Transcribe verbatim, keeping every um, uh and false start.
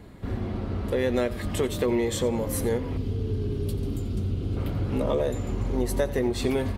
to jednak czuć tę mniejszą moc, nie? No ale niestety musimy